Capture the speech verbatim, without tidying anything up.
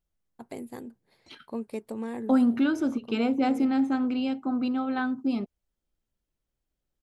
Está pensando con qué O tomarlo. incluso si quieres se hace una sangría con vino blanco y